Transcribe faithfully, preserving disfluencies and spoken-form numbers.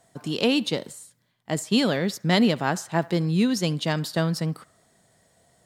the ages. As healers, many of us have been using gemstones and